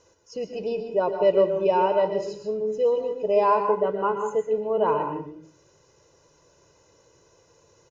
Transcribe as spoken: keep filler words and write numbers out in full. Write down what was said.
Si utilizza per ovviare a disfunzioni create da masse tumorali.